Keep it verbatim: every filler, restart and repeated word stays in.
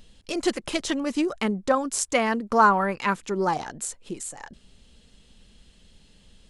"Into the kitchen with you, and don't stand glowering after lads," he said.